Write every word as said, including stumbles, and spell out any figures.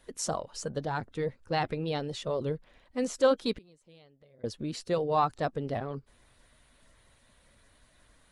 "It's so," said the doctor, clapping me on the shoulder, and still keeping his hand there as we still walked up and down.